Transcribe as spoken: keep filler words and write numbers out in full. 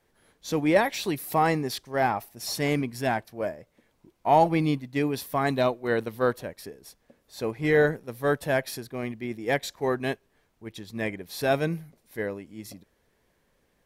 So we actually find this graph the same exact way. All we need to do is find out where the vertex is. So here the vertex is going to be the x-coordinate, which is negative seven, fairly easy to